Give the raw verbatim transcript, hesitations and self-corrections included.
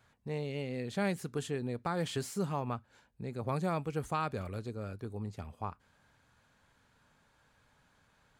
那上一次不是那个八月十四号吗？那个黄教安不是发表了这个对国民讲话，